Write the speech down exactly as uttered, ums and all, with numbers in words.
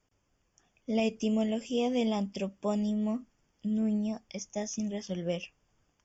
La etimología del antropónimo Nuño está sin resolver.